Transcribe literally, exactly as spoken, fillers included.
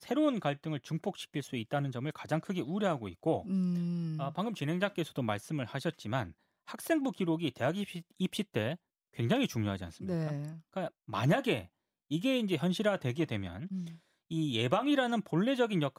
새로운 갈등을 증폭시킬 수 있다는 점을 가장 크게 우려하고 있고 음. 어, 방금 진행자께서도 말씀을 하셨지만 학생부 기록이 대학 입시, 입시 때 굉장히 중요하지 않습니까? 네. 그러니까 만약에 이게 이제 현실화되게 되면 음. 이 예방이라는 본래적인 역할을